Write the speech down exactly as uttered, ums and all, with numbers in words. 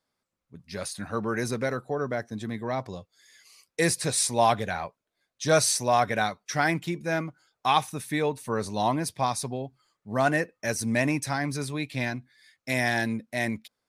with Justin Herbert is a better quarterback than Jimmy Garoppolo, is to slog it out. Just slog it out. Try and keep them off the field for as long as possible. Run it as many times as we can, and and